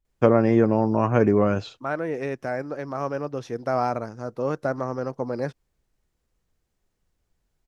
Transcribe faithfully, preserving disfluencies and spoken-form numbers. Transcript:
Solo anillo, no, no has averiguado eso. Mano, y, eh, está en, en más o menos doscientas barras. O sea, todos están más o menos como en eso.